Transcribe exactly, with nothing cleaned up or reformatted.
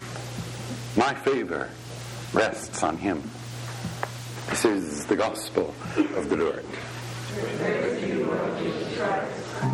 My favor rests on him. This is the gospel of the Lord.